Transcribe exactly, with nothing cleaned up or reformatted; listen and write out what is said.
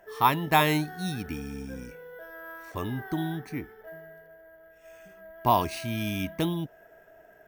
邯郸驿里逢冬至，抱膝登